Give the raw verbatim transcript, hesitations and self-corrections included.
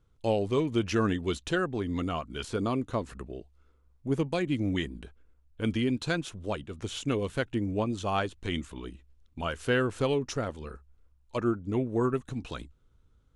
Although the journey was terribly monotonous and uncomfortable, with a biting wind and the intense white of the snow affecting one's eyes painfully, my fair fellow traveler uttered no word of complaint.